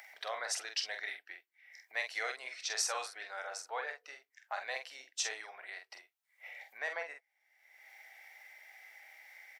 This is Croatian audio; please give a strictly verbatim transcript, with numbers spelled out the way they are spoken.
tome slične gripi. Neki od njih će se ozbiljno razboljeti, a neki će i umrijeti. Ne medit...